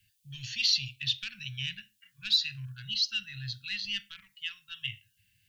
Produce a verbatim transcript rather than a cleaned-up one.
D'ofici espardenyer, va ser organista de l'església parroquial d'Amer.